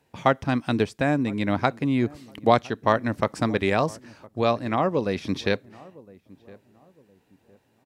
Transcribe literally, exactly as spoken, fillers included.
hard time understanding, you know, how can you watch your partner fuck somebody else? Well, in our relationship,